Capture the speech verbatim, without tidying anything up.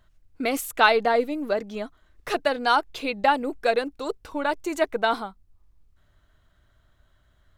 ਮੈਂ ਸਕਾਈਡਾਈਵਿੰਗ ਵਰਗੀਆਂ ਖ਼ਤਰਨਾਕ ਖੇਡਾਂ ਨੂੰ ਕਰਨ ਤੋਂ ਥੋੜ੍ਹਾ ਝਿਜਕਦਾ ਹਾਂ।